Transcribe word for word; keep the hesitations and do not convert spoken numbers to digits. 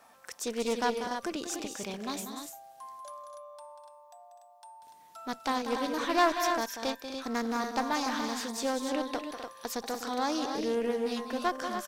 唇がぷっくりしてくれます。また指の腹を使って鼻の頭や鼻筋を塗るとあざと可愛いうるうるメイクが完